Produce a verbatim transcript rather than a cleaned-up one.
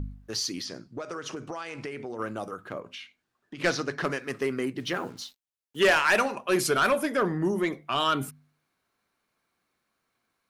this season, whether it's with Brian Daboll or another coach, because of the commitment they made to Jones. Yeah, I don't listen. I don't think they're moving on